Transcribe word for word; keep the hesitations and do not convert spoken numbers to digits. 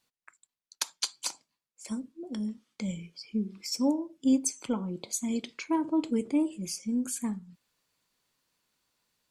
Some of those who saw its flight said it traveled with a hissing sound.